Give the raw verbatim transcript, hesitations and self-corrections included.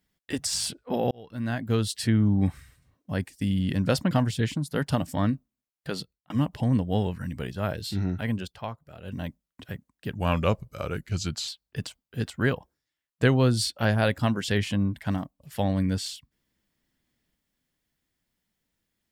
It's all, and that goes to like the investment conversations. They're a ton of fun because I'm not pulling the wool over anybody's eyes. Mm-hmm. I can just talk about it, and I, I get wound up about it because it's, it's, it's real. There was, I had a conversation kind of following this